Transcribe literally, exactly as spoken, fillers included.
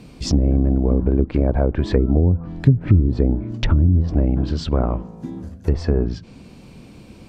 his name, and we'll be looking at how to say more confusing Chinese names as well. This is